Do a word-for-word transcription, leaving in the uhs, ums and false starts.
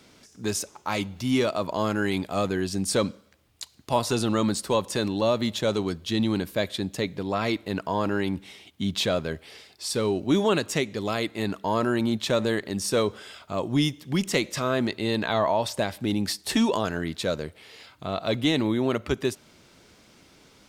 this idea of honoring others. And so Paul says in Romans twelve ten, love each other with genuine affection, take delight in honoring each other. So we want to take delight in honoring each other. And so uh, we we take time in our all staff meetings to honor each other. Uh, again, we want to put this